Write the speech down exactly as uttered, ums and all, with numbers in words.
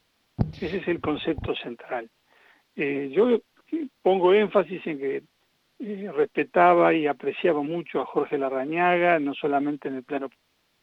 Ese es el concepto central. Eh, yo pongo énfasis en que eh, respetaba y apreciaba mucho a Jorge Larrañaga, no solamente en el plano